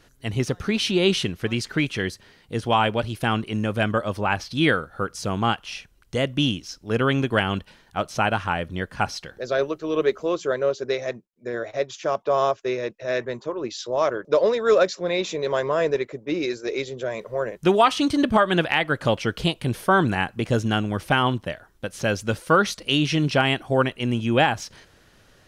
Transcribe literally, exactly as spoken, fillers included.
And his appreciation for these creatures is why what he found in November of last year hurt so much. Dead bees littering the ground outside a hive near Custer. As I looked a little bit closer, I noticed that they had their heads chopped off. They had, had been totally slaughtered. The only real explanation in my mind that it could be is the Asian giant hornet. The Washington Department of Agriculture can't confirm that because none were found there, but says the first Asian giant hornet in the U S